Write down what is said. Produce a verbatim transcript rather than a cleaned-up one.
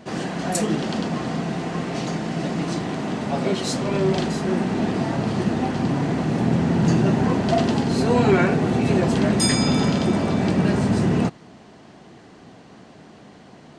Soon, man. Jesus, man.